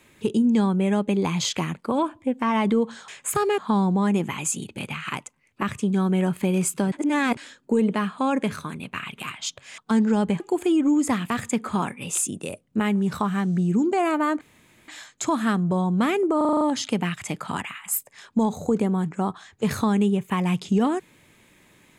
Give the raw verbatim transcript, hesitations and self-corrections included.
که این نامه را به لشکرگاه ببرد و سم هامان وزیر بدهد. وقتی نامه را فرستادند، گلبهار به خانه برگشت. آن را به گفت ای روزر وقت کار رسیده. من میخواهم بیرون بروم، تو هم با من باش که وقت کار است. ما خودمان را به خانه فلکیان